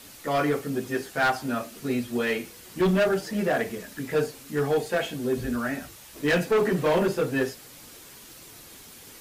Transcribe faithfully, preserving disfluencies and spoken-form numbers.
audio from the disc fast enough, please wait. You'll never see that again because your whole session lives in RAM. The unspoken bonus of this